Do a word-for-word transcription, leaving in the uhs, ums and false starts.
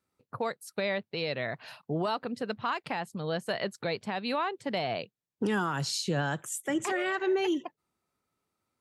Court Square Theater. Welcome to the podcast, Melissa. It's great to have you on today. Aw, shucks. Thanks for having me.